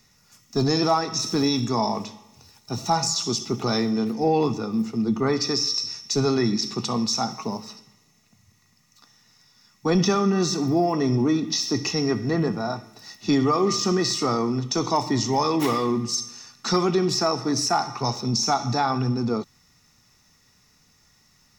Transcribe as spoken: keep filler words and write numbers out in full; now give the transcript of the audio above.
The Ninevites believed God. A fast was proclaimed, and all of them, from the greatest to the least, put on sackcloth. When Jonah's warning reached the king of Nineveh, he rose from his throne, took off his royal robes, covered himself with sackcloth, and sat down in the dust.